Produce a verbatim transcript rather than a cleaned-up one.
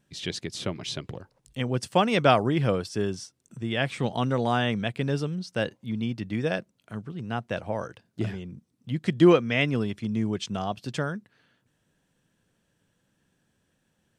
It just gets so much simpler. And what's funny about rehost is the actual underlying mechanisms that you need to do that are really not that hard. Yeah. I mean, you could do it manually if you knew which knobs to turn.